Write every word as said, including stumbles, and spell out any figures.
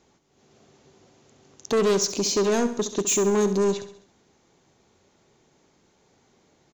турецкий сериал постучи в мою дверь